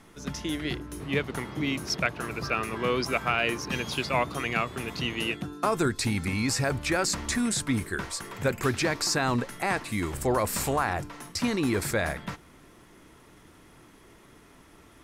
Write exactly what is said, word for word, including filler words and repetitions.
It's a T V. You have a complete spectrum of the sound, the lows, the highs, and it's just all coming out from the T V. Other T Vs have just two speakers that project sound at you for a flat, tinny effect.